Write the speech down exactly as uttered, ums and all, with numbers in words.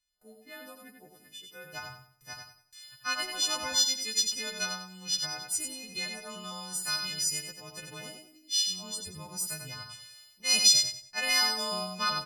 Može bi Bogo stavljati. Neće, realno malo